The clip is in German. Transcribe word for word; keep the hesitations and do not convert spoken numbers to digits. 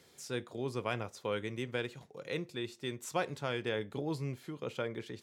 große Weihnachtsfolge, in dem werde ich auch endlich den zweiten Teil der großen Führerscheingeschichte